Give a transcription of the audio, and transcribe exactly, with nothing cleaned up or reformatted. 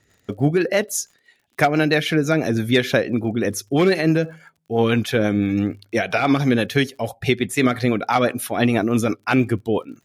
Google Ads, kann man an der Stelle sagen. Also wir schalten Google Ads ohne Ende. Und ähm, ja, da machen wir natürlich auch P P C-Marketing und arbeiten vor allen Dingen an unseren Angeboten.